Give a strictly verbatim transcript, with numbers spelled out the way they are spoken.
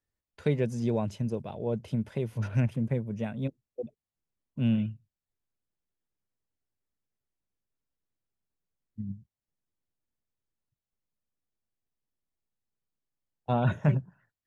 推着自己往前走吧。我挺佩服，挺佩服这样，因为嗯嗯啊